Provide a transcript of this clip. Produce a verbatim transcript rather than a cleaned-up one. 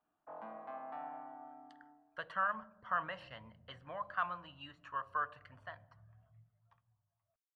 The term "permission" is more commonly used to refer to consent.